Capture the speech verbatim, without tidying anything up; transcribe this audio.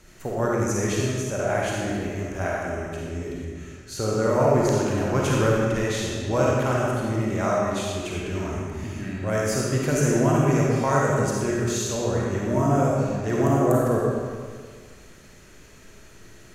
for organizations that are actually making an impact in their community. So they're always looking at what's your reputation, what kind of community outreach that you're doing, mm-hmm. right? So because they want to be a part of this bigger story, they want to they want to work for